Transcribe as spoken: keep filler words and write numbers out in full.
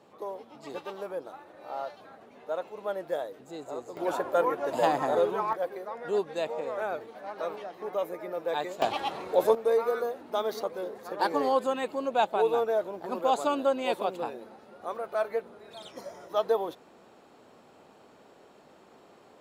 তো খেতে নেবে না, আর তারা কুরবানি দেয় গোশের টার্গেটে দেয়, তারা রূপ দেখে রূপ দেখে হ্যাঁ তার খুদ আছে কিনা দেখে, পছন্দ হয়ে গেলে দামের সাথে। এখন ওজনে কোনো ব্যাপার না, ওজনে এখন কোনো পছন্দ নিয়ে কথা, আমরা টার্গেট যা দেব